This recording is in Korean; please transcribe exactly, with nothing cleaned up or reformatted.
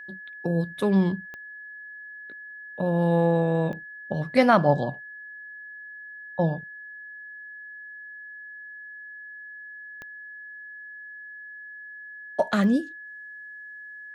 어, 좀, 어, 어, 꽤나 먹어. 어, 어, 아니?